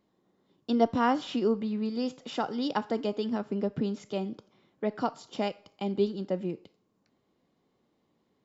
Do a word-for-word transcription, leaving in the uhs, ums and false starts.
in the past she would be released shortly after getting her fingerprints scanned records checked and being interviewed